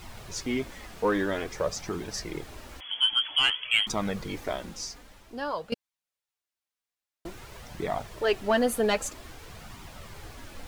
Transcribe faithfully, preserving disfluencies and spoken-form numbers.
Trubisky, or you're going to trust Trubisky. It's on the defense. No. Yeah. Like, when is the next...